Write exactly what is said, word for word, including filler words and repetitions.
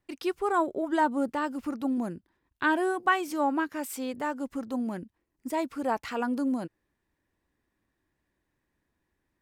खिरखिफोराव अब्लाबो दागोफोर दंमोन आरो बायजोआव माखासे दागोफोर दंमोन जायफोरा थालांदोंमोन।